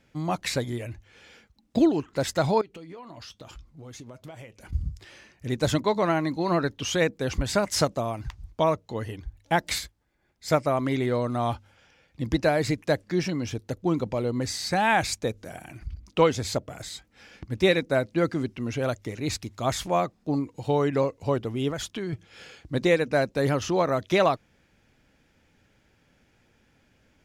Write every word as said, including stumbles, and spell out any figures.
maksajien kulut tästä hoitojonosta voisivat vähetä. Eli tässä on kokonaan niin kuin unohdettu se, että jos me satsataan palkkoihin X sata miljoonaa, niin pitää esittää kysymys, että kuinka paljon me säästetään toisessa päässä. Me tiedetään, että työkyvyttömyyseläkkeen riski kasvaa, kun hoito, hoito viivästyy. Me tiedetään, että ihan suoraan Kela